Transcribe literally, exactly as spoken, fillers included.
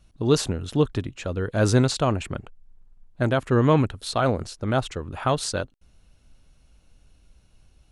The listeners looked at each other as in astonishment, and after a moment of silence the master of the house said,